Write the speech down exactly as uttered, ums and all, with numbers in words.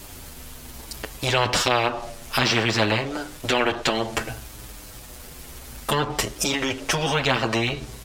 il entra à Jérusalem, dans le temple. Quand il eut tout regardé,